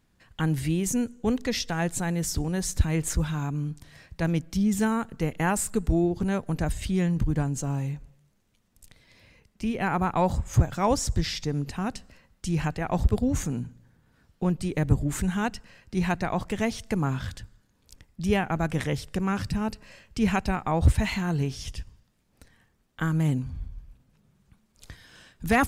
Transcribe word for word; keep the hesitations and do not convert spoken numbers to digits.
an Wesen und Gestalt seines Sohnes teilzuhaben, damit dieser der Erstgeborene unter vielen Brüdern sei. Die er aber auch vorausbestimmt hat, die hat er auch berufen. Und die er berufen hat, die hat er auch gerecht gemacht. Die er aber gerecht gemacht hat, die hat er auch verherrlicht. Amen. Wer